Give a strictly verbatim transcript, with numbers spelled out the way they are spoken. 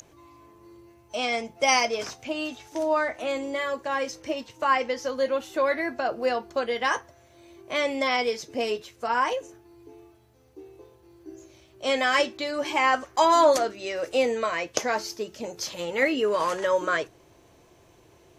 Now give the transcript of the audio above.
And that is page four. And now, guys, page five is a little shorter, but we'll put it up. And that is page five. And I do have all of you in my trusty container. You all know my